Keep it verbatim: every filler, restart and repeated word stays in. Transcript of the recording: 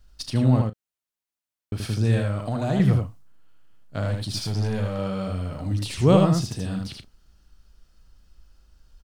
question euh, se faisait euh, en live, euh, qui se faisait euh, en multijoueur, hein, c'était un petit